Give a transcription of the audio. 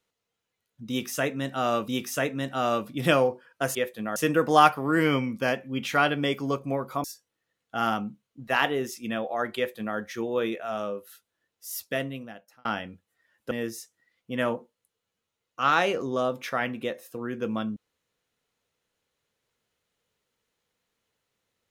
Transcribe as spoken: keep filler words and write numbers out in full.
the excitement of the excitement of, you know, a gift in our cinder block room that we try to make look more comfortable. Um, that is, you know, our gift and our joy of spending that time. Is, you know, I love trying to get through the mundane.